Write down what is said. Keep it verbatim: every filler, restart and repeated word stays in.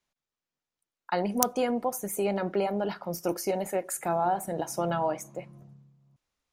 Al mismo tiempo se siguen ampliando las construcciones excavadas en la zona oeste.